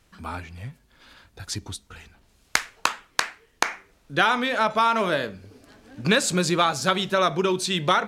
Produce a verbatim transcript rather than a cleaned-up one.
Vážně? Tak si pust plyn. Dámy a pánové, dnes mezi vás zavítala budoucí bar...